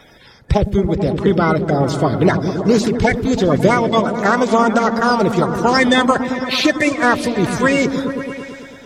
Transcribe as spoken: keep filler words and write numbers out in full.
Pet food with their prebiotic balanced fiber. Now, Lucy Pet Foods are available at Amazon dot com, and if you're a Prime member, shipping absolutely free.